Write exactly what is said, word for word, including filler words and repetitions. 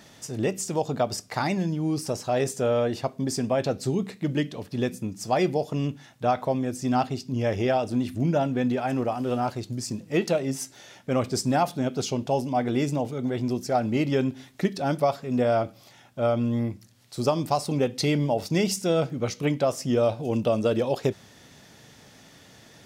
Letzte Woche gab es keine News, das heißt, ich habe ein bisschen weiter zurückgeblickt auf die letzten zwei Wochen. Da kommen jetzt die Nachrichten hierher, also nicht wundern, wenn die eine oder andere Nachricht ein bisschen älter ist. Wenn euch das nervt und ihr habt das schon tausendmal gelesen auf irgendwelchen sozialen Medien, klickt einfach in der ähm, Zusammenfassung der Themen aufs nächste, überspringt das hier und dann seid ihr auch happy.